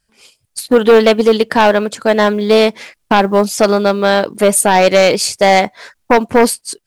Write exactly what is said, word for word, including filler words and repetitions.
Sürdürülebilirlik kavramı çok önemli. Karbon salınımı vesaire işte kompost